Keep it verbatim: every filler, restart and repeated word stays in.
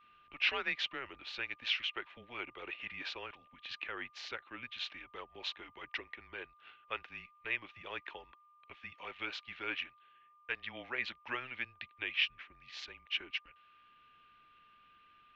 but try the experiment of saying a disrespectful word about a hideous idol which is carried sacrilegiously about Moscow by drunken men under the name of the icon of the Iversky Virgin, and you will raise a groan of indignation from these same churchmen.